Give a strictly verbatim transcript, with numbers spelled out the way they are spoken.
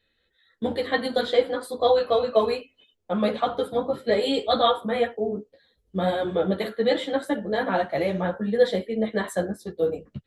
ممكن حد يفضل شايف نفسه قوي قوي قوي، اما يتحط في موقف تلاقيه اضعف ما يكون. ما, ما, ما تختبرش نفسك بناء على كلام، ما كلنا شايفين ان احنا احسن ناس في الدنيا.